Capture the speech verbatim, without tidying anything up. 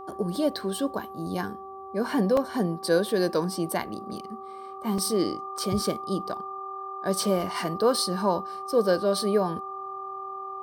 午夜图书馆一样，有很多很哲学的东西在里面，但是浅显易懂，而且很多时候作者都是用